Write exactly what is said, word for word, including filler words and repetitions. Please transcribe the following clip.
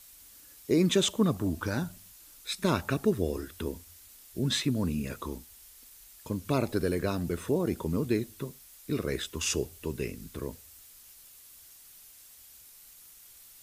e in ciascuna buca sta capovolto un simoniaco, con parte delle gambe fuori, come ho detto, il resto sotto dentro.